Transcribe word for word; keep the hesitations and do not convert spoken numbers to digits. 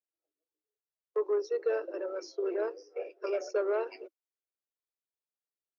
Mugoziga arabasura abasaba